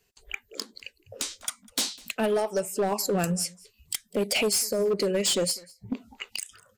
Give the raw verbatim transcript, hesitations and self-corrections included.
I love the floss ones. They taste so delicious.